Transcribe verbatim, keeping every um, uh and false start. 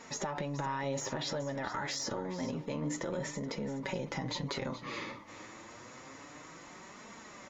stopping by, especially when there are so many things to listen to and pay attention to.